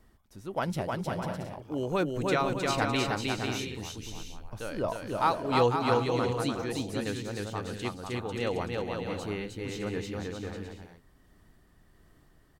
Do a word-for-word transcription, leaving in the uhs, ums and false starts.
只是玩起来玩起来玩起来，我会比较强烈强烈的不喜欢。是哦，啊，有有有有自己觉得自己真的喜欢流行，结果结果没有玩没有玩那些喜欢流行喜欢流行。